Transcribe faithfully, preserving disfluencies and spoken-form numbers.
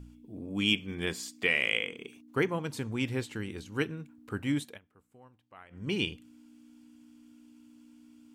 Weedness Day. Great Moments in Weed History is written, produced, and performed by me,